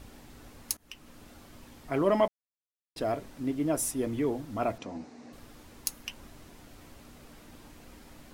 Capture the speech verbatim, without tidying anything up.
Alwora ma char nigi nyasiem yo maratong'.